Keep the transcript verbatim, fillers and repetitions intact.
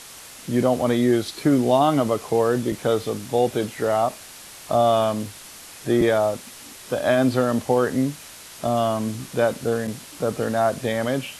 you don't want to use too long of a cord because of voltage drop. Um, the uh, the ends are important, um, that they're in, that they're not damaged.